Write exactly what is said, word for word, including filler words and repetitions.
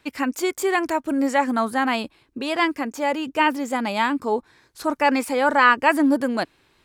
बिखान्थि थिरांथाफोरनि जाहोनाव जानाय बे रांखान्थियारि गाज्रि जानाया आंखौ सरकारनि सायाव रागा जोंहोदोंमोन।